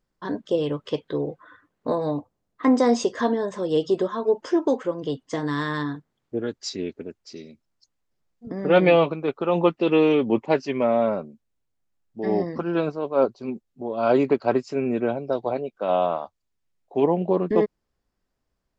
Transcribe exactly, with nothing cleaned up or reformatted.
함께 이렇게 또, 어, 한 잔씩 하면서 얘기도 하고 풀고 그런 게 있잖아. 그렇지, 그렇지. 음, 그러면 근데 그런 것들을 못하지만 뭐 음, 프리랜서가 지금 뭐 아이들 가르치는 일을 한다고 하니까 그런 거를 또 음.